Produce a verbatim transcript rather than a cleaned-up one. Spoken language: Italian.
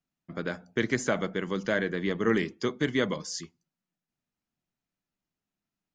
perché stava per voltare da via Broletto per via Bossi.